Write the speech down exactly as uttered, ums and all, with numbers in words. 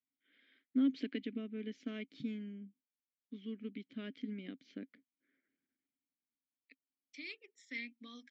Ne yapsak acaba, böyle sakin, huzurlu bir tatil mi yapsak? Şeye gitsek, Balkan